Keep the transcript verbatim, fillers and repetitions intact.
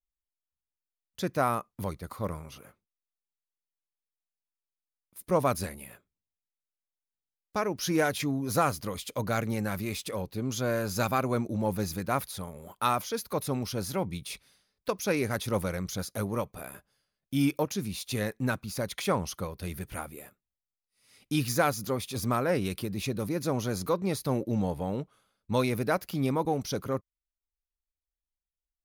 Czyta Wojtek Chorąży. Wprowadzenie. Paru przyjaciół zazdrość ogarnie na wieść o tym, że zawarłem umowę z wydawcą, a wszystko, co muszę zrobić, to przejechać rowerem przez Europę i oczywiście napisać książkę o tej wyprawie. Ich zazdrość zmaleje, kiedy się dowiedzą, że zgodnie z tą umową moje wydatki nie mogą przekroczyć